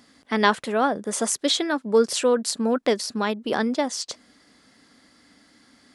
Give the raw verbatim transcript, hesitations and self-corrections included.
And after all, the suspicion of Bulstrode's motives might be unjust.